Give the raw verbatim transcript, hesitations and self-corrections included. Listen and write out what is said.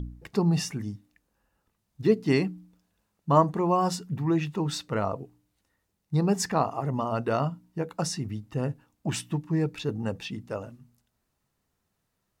Jak to myslí? Děti, mám pro vás důležitou zprávu. Německá armáda, jak asi víte, ustupuje před nepřítelem.